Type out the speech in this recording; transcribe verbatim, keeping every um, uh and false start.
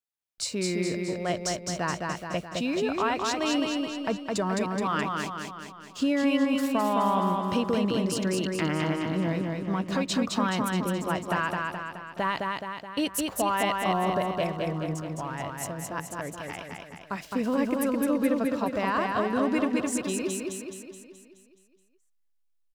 to let that affect you. I actually I don't like hearing from people in the industry and, you know, my coaching clients and things like that. That it's quiet, oh, but everyone's quiet, so that's okay. I feel like it's a little bit of a cop out, a little bit of an excuse.